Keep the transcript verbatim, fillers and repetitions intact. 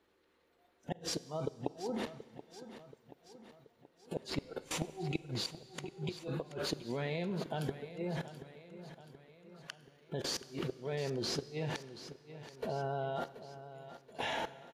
As a motherboard, that's got four gigabytes of RAM under there. Let's see, the RAM is there. Uh,